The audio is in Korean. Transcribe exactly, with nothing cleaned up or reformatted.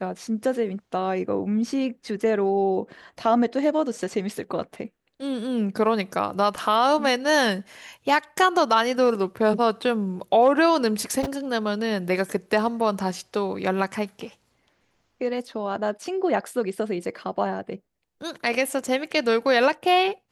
야, 진짜 재밌다. 이거 음식 주제로 다음에 또 해봐도 진짜 재밌을 것 같아. 응, 응, 그러니까. 나 다음에는 약간 더 난이도를 높여서 좀 어려운 음식 생각나면은 내가 그때 한번 다시 또 연락할게. 그래, 좋아. 나 친구 약속 있어서 이제 가봐야 돼. 응, 알겠어. 재밌게 놀고 연락해.